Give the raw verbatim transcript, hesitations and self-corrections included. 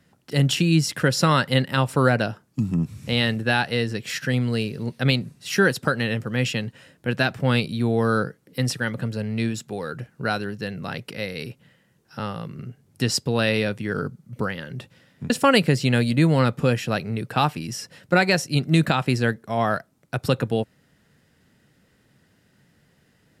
and cheese croissant in Alpharetta. Mm-hmm. And that is extremely, I mean, sure, it's pertinent information, but at that point, your Instagram becomes a news board rather than like a um, display of your brand. Mm-hmm. It's funny because, you know, you do want to push like new coffees, but I guess new coffees are, are applicable.